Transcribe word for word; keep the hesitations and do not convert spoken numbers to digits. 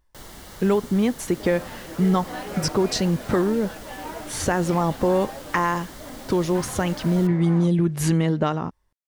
L'autre mythe, c'est que non, du coaching pur, ça se vend pas à toujours cinq mille, huit mille ou dix mille dollars.